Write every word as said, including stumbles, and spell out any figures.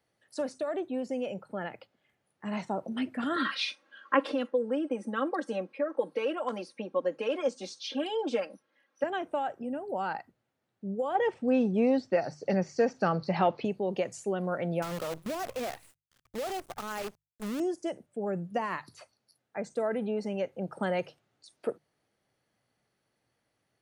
So I started using it in clinic, and I thought, oh my gosh, I can't believe these numbers, the empirical data on these people. The data is just changing. Then I thought, you know what? What if we use this in a system to help people get slimmer and younger? What if? What if I used it for that? I started using it in clinic.